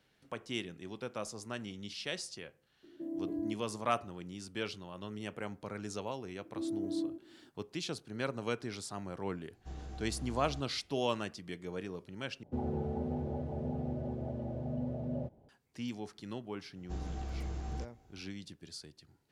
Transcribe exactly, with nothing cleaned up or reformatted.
потерян. И вот это осознание несчастья, вот невозвратного, неизбежного, оно меня прям парализовало, и я проснулся. Вот ты сейчас примерно в этой же самой роли. То есть неважно, что она тебе говорила, понимаешь? Ты его в кино больше не увидишь. Да. Живи теперь с этим.